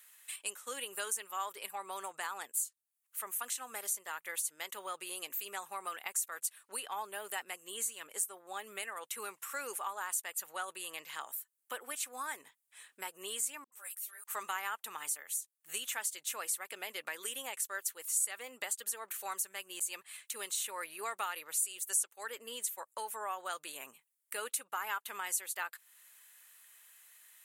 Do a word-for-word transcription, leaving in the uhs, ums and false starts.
including those involved in hormonal balance. From functional medicine doctors to mental well-being and female hormone experts, we all know that magnesium is the one mineral to improve all aspects of well-being and health. But which one? Magnesium Breakthrough from Bioptimizers, the trusted choice recommended by leading experts with seven best-absorbed forms of magnesium to ensure your body receives the support it needs for overall well-being. Go to bioptimizers dot com.